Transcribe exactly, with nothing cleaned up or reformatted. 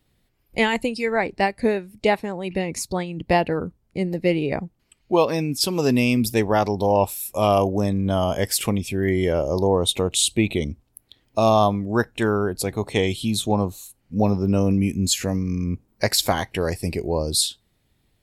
And I think you're right. That could have definitely been explained better in the video. Well, and some of the names they rattled off uh, when uh, X twenty-three uh, Allura starts speaking. Um, Richter, it's like, okay, he's one of one of the known mutants from X Factor, I think it was.